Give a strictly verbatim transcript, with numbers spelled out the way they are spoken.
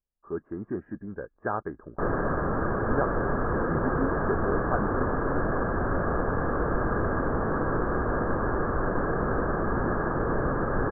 和前线士兵的加倍痛恨。一样，一支兵选择反击。